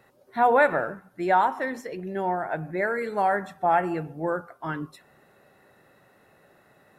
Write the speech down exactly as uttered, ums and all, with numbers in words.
However, the authors ignore a very large body of work on